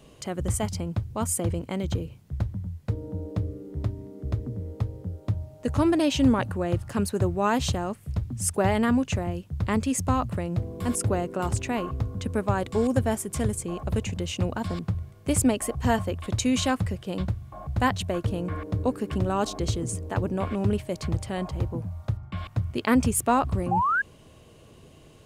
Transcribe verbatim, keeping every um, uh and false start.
whatever the setting, while saving energy. The combination microwave comes with a wire shelf, square enamel tray, anti-spark ring and square glass tray to provide all the versatility of a traditional oven. This makes it perfect for two-shelf cooking, batch baking or cooking large dishes that would not normally fit in a turntable. The anti-spark ring